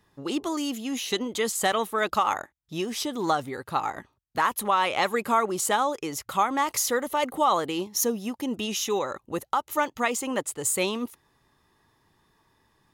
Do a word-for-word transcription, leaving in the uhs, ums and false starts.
We believe you shouldn't just settle for a car. You should love your car. That's why every car we sell is CarMax certified quality, so you can be sure with upfront pricing that's the same.